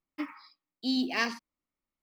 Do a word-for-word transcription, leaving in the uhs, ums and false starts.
Y as